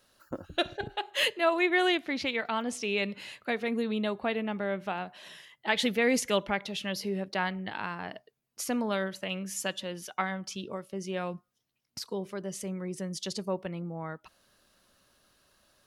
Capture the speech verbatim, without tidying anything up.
No, we really appreciate your honesty. And quite frankly, we know quite a number of uh, actually very skilled practitioners who have done uh, similar things such as R M T or physio school for the same reasons, just of opening more